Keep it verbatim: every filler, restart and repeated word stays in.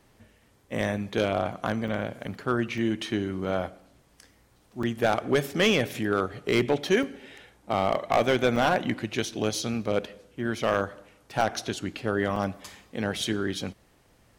And uh, I'm going to encourage you to uh, read that with me if you're able to. Uh, other than that, you could just listen, but here's our text as we carry on in our series. And